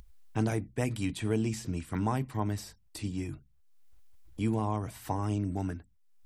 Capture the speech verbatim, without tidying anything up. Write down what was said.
and I beg you to release me from my promise to you. You are a fine woman,